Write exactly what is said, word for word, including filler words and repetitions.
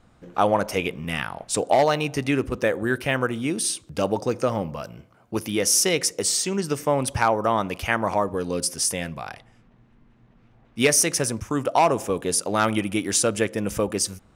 I want to take it now. So all I need to do to put that rear camera to use, double click the home button. With the S six, as soon as the phone's powered on, the camera hardware loads to standby. The S six has improved autofocus, allowing you to get your subject into focus